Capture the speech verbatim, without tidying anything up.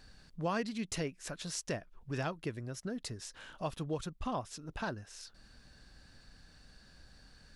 Why did you take such a step without giving us notice, after what had passed at the palace?